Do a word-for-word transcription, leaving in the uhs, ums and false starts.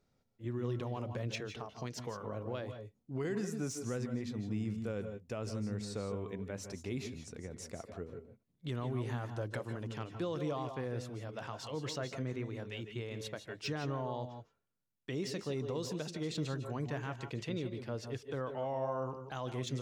You really don't want to bench your top point scorer right away. Where does this resignation leave the dozen or so investigations against Scott Pruitt? You know, we have the Government Accountability Office, we have the House Oversight Committee, we have the E P A Inspector General. Basically, those investigations are going to have to continue because if there are allegations